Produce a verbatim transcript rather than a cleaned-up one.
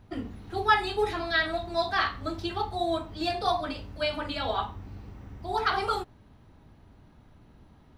ทุกวันนี้กูทำงานงกๆอ่ะมึงคิดว่ากูเลี้ยงตัวกูเองคนเดียวเหรอกูทำให้มึง